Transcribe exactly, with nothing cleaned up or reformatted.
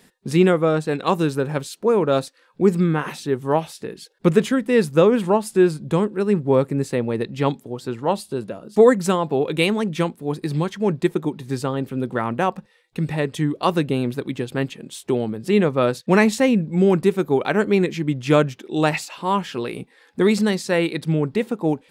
Xenoverse, and others that have spoiled us with massive rosters. But the truth is, those rosters don't really work in the same way that Jump Force's rosters does. For example, a game like Jump Force is much more difficult to design from the ground up compared to other games that we just mentioned, Storm and Xenoverse. When I say more difficult, I don't mean it should be judged less harshly. The reason I say it's more difficult